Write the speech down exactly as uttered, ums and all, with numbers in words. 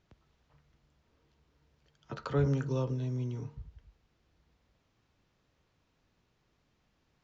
открой мне главное меню